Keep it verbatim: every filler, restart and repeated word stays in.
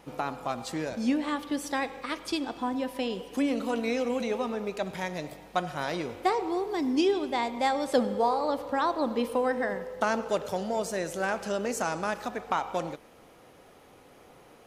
ตามความเชื่อ You have to start acting upon your faith ผู้หญิงคนนี้รู้ดีว่ามันมีกำแพงแห่งปัญหาอยู่ That woman knew that there was a wall of problem before her ตามกฎของโมเสสแล้วเธอไม่สามารถเข้าไปปะปนกับ